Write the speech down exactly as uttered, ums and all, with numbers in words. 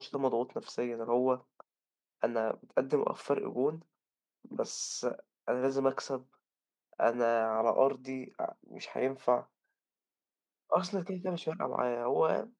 ده مضغوط نفسيًا، اللي هو أنا متقدّم آه بفرق جون، بس أنا لازم أكسب، أنا على أرضي أ مش هينفع. أرسنال كده، كده مش فارقة معاه، هو